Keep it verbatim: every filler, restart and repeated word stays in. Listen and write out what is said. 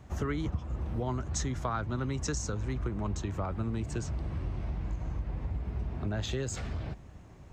three one two five millimeters, so three point one two five millimeters. And there she is.